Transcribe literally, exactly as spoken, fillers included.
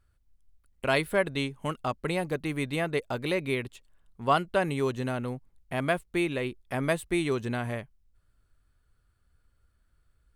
ਟ੍ਰਾਈਫ਼ੈੱਡ ਦੀ ਹੁਣ ਆਪਣੀਆਂ ਗਤੀਵਿਧੀਆਂ ਦੇ ਅਗਲੇ ਗੇੜ 'ਚ ਵਨ ਧਨ ਯੋਜਨਾ ਨੂੰ ਐੱਮ ਐੱਫ਼ ਪੀ ਲਈ ਐੱਮ ਐੱਸ ਪੀ ਯੋਜਨਾ ਹੈ।